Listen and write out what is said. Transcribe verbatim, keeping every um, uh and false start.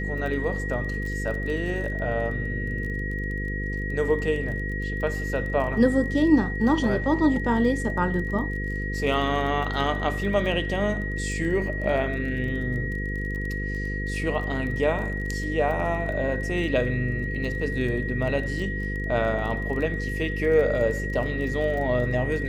qu'on allait voir, c'était un truc qui s'appelait euh, Novocaine. Je sais pas si ça te parle. Novocaine ? Non, j'en ouais. ai pas entendu parler. Ça parle de quoi ? C'est un, un, un film américain sur, euh, sur un gars qui a, euh, tu sais, il a une, une espèce de, de maladie, euh, un problème qui fait que euh, ses terminaisons euh, nerveuses ne